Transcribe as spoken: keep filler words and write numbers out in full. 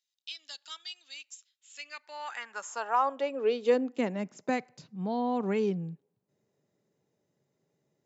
In the coming weeks, Singapore and the surrounding region can expect more rain.